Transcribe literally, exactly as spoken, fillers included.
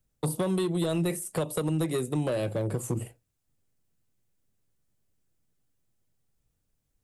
Osman Bey, bu Yandex kapsamında gezdim bayağı kanka, full.